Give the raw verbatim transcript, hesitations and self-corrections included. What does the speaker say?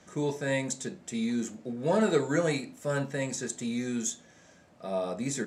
cool things to, to use. One of the really fun things is to use, uh, these are